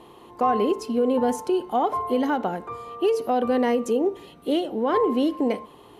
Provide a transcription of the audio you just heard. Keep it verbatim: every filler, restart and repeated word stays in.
College, University of Allahabad is organizing a one-week